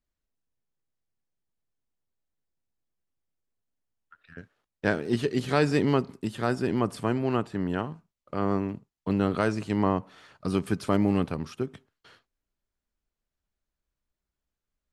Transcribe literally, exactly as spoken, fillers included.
Okay. Ja, ich, ich reise immer, ich reise immer zwei Monate im Jahr. Ähm, und dann reise ich immer, also für zwei Monate am Stück.